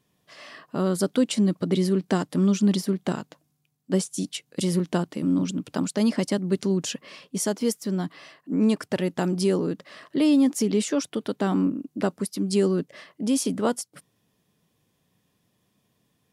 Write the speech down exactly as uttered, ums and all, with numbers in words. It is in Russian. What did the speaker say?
заточены под результат. Им нужен результат. Достичь результата им нужно, потому что они хотят быть лучше. И, соответственно, некоторые там делают ленятся или еще что-то там, допустим, делают десять-двадцать